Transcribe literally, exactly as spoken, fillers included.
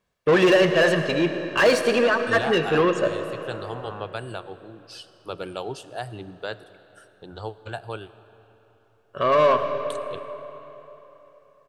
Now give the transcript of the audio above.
تقول لي لا انت لازم تجيب، عايز تجيب يا عم اكل لا، فلوسك. هي الفكره ان هم ما بلغوهوش ما بلغوش الاهلي من بدري ان هو لا هو اه